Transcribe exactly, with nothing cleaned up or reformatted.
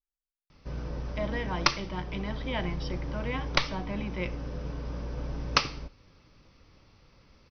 Erregai eta energiaren sektorea satelite